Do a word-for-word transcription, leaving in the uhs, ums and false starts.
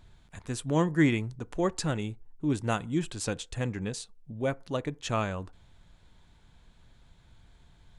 At this warm greeting, the poor tunny, who was not used to such tenderness, wept like a child.